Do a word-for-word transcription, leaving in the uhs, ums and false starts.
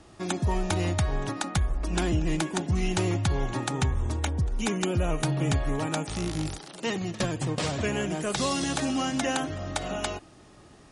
Give your love, baby, wanna feel it. Anytime, so bad. When I go,